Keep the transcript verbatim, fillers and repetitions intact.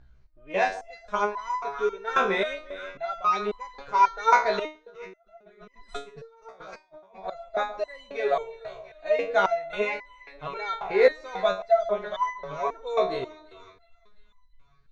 व्यस्त खाताक तुलना में नाबालिगक खाताक लेल स्तब्ध रहि गेलहुँ। एहि कारणे हमरा फेर सँ बच्चा बनबाक मोन भ गेल।